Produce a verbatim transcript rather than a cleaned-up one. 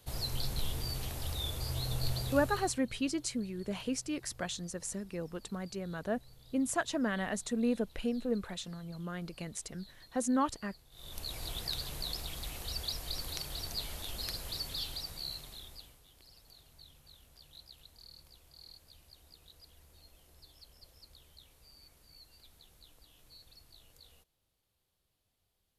Whoever has repeated to you the hasty expressions of Sir Gilbert, my dear mother, in such a manner as to leave a painful impression on your mind against him, has not acted.